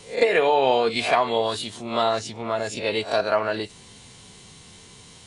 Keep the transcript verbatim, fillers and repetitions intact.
però diciamo si fuma, si fuma una sigaretta tra una lezione